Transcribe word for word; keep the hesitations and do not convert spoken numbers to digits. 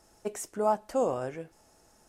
exploatör,